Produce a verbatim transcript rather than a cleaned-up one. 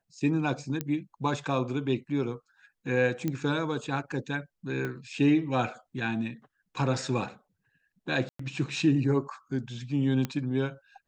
Senin aksine bir başkaldırı bekliyorum. Eee, çünkü Fenerbahçe hakikaten eee, şey var yani parası var. Belki birçok şey yok, düzgün yönetilmiyor.